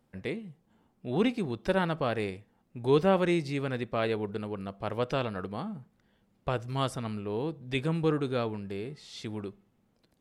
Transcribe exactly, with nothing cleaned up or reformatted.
అంటే ఊరికి ఉత్తరాన పారే గోదావరి జీవనది పాయ ఒడ్డున ఉన్న పర్వతాల నడుమ పద్మాసనంలో దిగంబరుడుగా ఉండే శివుడు.